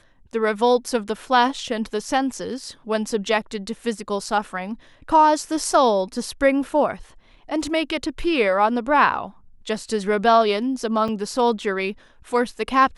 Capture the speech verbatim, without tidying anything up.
The revolts of the flesh and the senses, when subjected to physical suffering, cause the soul to spring forth, and make it appear on the brow, just as rebellions among the soldiery force the cap